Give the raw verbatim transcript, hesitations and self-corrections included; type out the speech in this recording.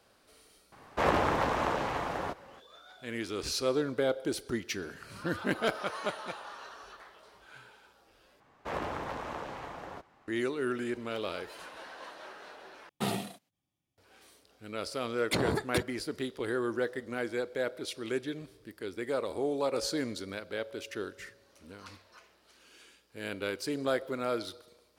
And he's a Southern Baptist preacher. Real early in my life. And that sounds like there might be some people here who recognize that Baptist religion, because they got a whole lot of sins in that Baptist church. Yeah. And it seemed like when I was